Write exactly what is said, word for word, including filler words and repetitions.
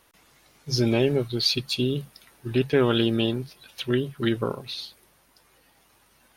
The name of the city literally means "three rivers".